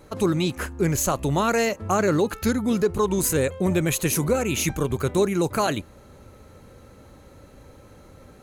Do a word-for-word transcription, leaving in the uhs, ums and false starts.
satul mic, în satul mare, are loc târgul de produse, unde meșteșugarii și producătorii locali